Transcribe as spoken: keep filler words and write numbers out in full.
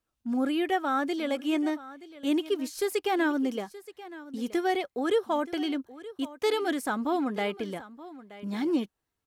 മുറിയുടെ വാതിൽ ഇളകിയെന്ന് എനിക്ക് വിശ്വസിക്കാനാവുന്നില്ല. ഇതുവരെ ഒരു ഹോട്ടലിലും ഇത്തരമൊരു സംഭവം ഉണ്ടായിട്ടില്ല. ഞാൻ ഞെട്ടി.